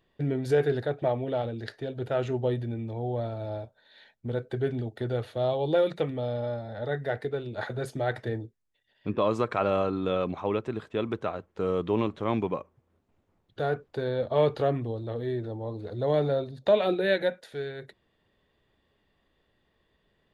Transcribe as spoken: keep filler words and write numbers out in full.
الميمزات اللي كانت معمولة على الاغتيال بتاع جو بايدن ان هو مرتبين له كده، فوالله قلت اما ارجع كده الاحداث معاك تاني. انت قصدك على محاولات الاغتيال بتاعت دونالد ترامب بقى؟ بتاعت اه ترامب ولا هو ايه، ده مؤاخذة اللي هو الطلقة اللي هي جت في